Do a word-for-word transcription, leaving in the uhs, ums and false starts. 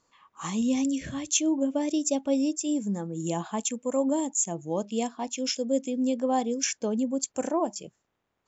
А я не хочу говорить о позитивном, я хочу поругаться, вот я хочу, чтобы ты мне говорил что-нибудь против.